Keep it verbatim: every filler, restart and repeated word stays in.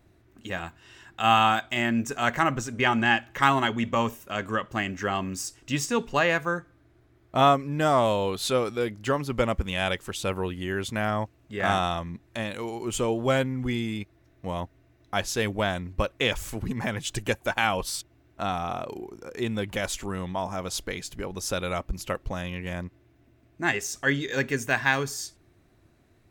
Yeah. Uh, and uh, kind of beyond that, Kyle and I, we both uh, grew up playing drums. Do you still play ever? Um, no. So the drums have been up in the attic for several years now. Yeah. Um, and so when we, well, I say when, but if we manage to get the house uh, in the guest room, I'll have a space to be able to set it up and start playing again. Nice. Are you like, is the house